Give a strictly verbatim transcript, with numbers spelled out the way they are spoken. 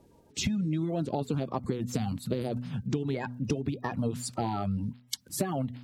two newer ones also have upgraded sound. So they have Dolby Dolby Atmos um, sound